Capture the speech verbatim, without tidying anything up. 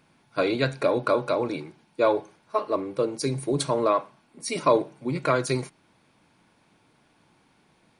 喺一九九九年由克林頓政府創立之後，每一屆政府